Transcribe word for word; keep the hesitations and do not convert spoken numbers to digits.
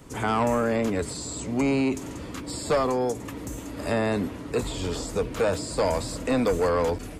Powering, it's sweet, subtle, and it's just the best sauce in the world.